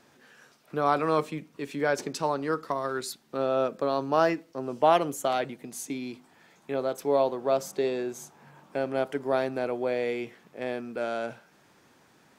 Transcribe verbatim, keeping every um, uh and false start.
No, I don't know if you if you guys can tell on your cars, uh, but on my on the bottom side you can see, you know, that's where all the rust is. And I'm gonna have to grind that away and uh,